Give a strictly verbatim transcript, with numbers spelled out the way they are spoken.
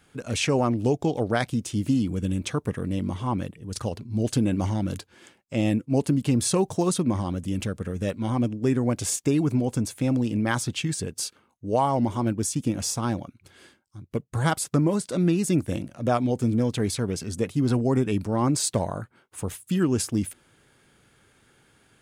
a show on local Iraqi T V with an interpreter named Muhammad. It was called Moulton and Muhammad. And Moulton became so close with Muhammad, the interpreter, that Muhammad later went to stay with Moulton's family in Massachusetts while Muhammad was seeking asylum. But perhaps the most amazing thing about Moulton's military service is that he was awarded a Bronze Star for fearlessly